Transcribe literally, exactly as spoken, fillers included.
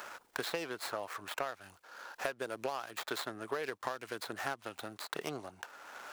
to save itself from starving, had been obliged to send the greater part of its inhabitants to England.